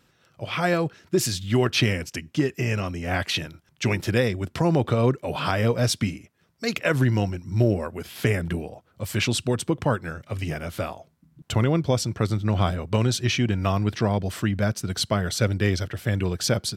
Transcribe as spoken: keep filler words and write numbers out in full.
Ohio, this is your chance to get in on the action. Join today with promo code Ohio S B. Make every moment more with FanDuel, official sportsbook partner of the N F L. twenty-one plus and present in Ohio. Bonus issued in non-withdrawable free bets that expire seven days after FanDuel accepts